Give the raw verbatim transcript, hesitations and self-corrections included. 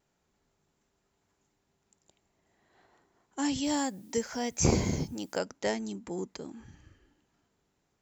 а я отдыхать никогда не буду